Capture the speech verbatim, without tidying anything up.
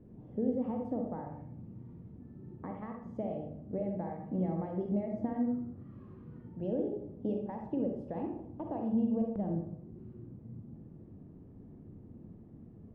Who's ahead so far? I'd have to say, Rambar, you know, my lead mare's son. Really? He impressed you with strength? I thought you'd need wisdom.